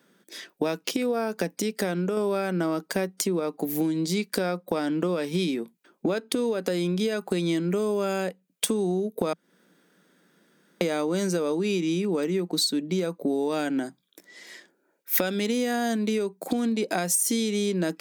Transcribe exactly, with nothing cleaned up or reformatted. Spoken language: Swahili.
Wakiwa katika ndoa na wakati wa kuvunjika kwa ndoa hiyo. Watu wataingia kwenye ndoa tu kwa ya wenza wawili waliokusudia kuoana. Familia ndiyo kundi asili na